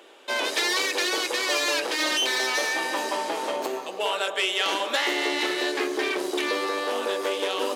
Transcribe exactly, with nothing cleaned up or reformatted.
I wanna be your man.